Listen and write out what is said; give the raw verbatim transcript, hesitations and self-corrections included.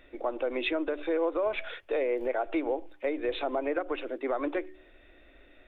En cuanto a emisión de C O dos, eh, negativo, ¿eh? Y de esa manera, pues efectivamente,